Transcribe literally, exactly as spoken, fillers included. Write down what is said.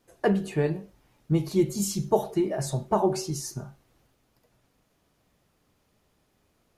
habituel, mais qui est ici porté à son paroxysme.